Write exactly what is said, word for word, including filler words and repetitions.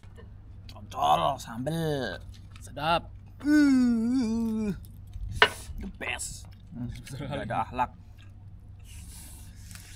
Cocol sambel. Sedap. Uh, the best. Gak ada akhlak.